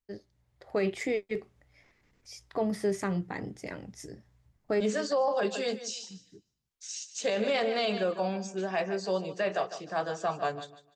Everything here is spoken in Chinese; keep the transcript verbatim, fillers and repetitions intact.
回去公司上班这样子。回你是说回去前前面那个公司，还是说你再找其他的上班族？